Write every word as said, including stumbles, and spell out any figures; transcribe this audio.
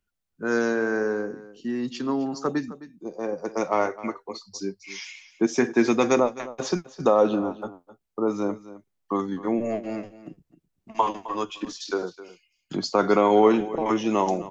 é, que a gente não sabe, é, é, é, como é que eu posso dizer, ter certeza da veracidade, né? Por exemplo, eu vi um, um, uma, uma notícia no Instagram hoje, hoje não,